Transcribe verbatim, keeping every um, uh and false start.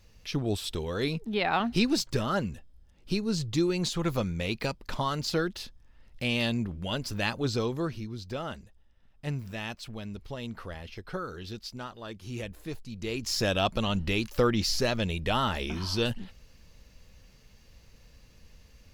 actual story. Yeah. He was done. He was doing sort of a makeup concert, and once that was over, he was done. And that's when the plane crash occurs. It's not like he had fifty dates set up and on date thirty-seven he dies. Oh.